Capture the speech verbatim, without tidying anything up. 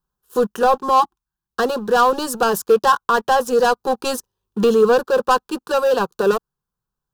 Footlock mop आनी brownies basket आटा झीरा cookies deliver करपाक कितलो वेळ लागतलो ?